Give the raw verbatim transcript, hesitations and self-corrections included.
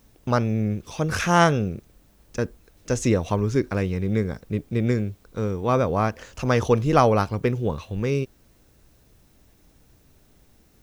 มันค่อนข้างจะจะเสียความรู้สึกอะไรอย่างเงี้ยนิดนึงอ่ะนิดนิดนึงเออว่าแบบว่าทำไมคนที่เรารักแล้วเป็นห่วงเขาไม่